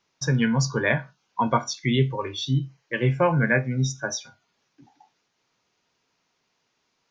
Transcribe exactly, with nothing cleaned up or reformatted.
l'enseignement scolaire, en particulier pour les filles, et réforme l'administration.